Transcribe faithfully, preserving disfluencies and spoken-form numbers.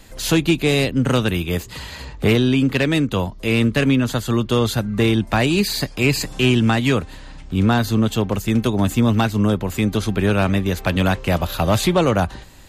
Soy Quique Rodríguez. El incremento en términos absolutos del país es el mayor y más de un ocho por ciento, como decimos, más de un nueve por ciento superior a la media española, que ha bajado. Así valora